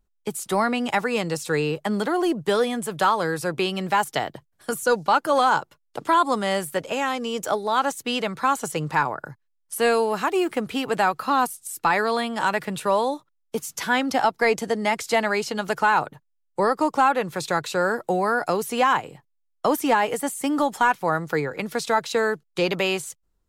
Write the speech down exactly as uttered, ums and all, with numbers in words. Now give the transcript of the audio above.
It's storming every industry, and literally billions of dollars are being invested. So buckle up. The problem is that A I needs a lot of speed and processing power. So how do you compete without costs spiraling out of control? It's time to upgrade to the next generation of the cloud. Oracle Cloud Infrastructure, or O C I. O C I is a single platform for your infrastructure, database,